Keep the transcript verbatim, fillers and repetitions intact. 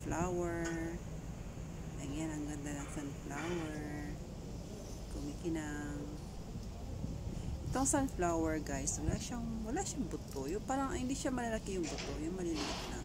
Flower. Ayan, ang ganda ng sunflower. Kumikinang. Itong sunflower guys, wala siyang, wala siyang buto. Yung parang hindi siya malalaki yung buto, yung maliliit na.